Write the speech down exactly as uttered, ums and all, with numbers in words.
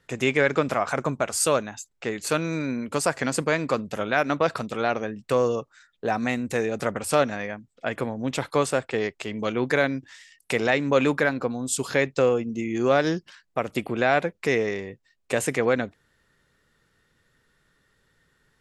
que tiene que ver con trabajar con personas, que son cosas que no se pueden controlar, no puedes controlar del todo la mente de otra persona, digamos. Hay como muchas cosas que, que involucran, que la involucran como un sujeto individual particular que, que hace que, bueno,